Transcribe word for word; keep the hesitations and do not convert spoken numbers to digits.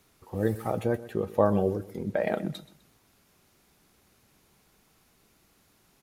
recording project to a formal working band.